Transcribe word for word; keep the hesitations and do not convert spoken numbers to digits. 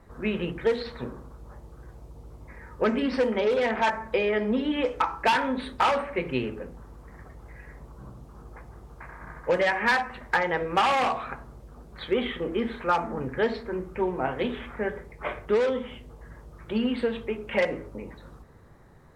wie die Christen. Und diese Nähe hat er nie ganz aufgegeben. Und er hat eine Mauer zwischen Islam und Christentum errichtet durch dieses Bekenntnis.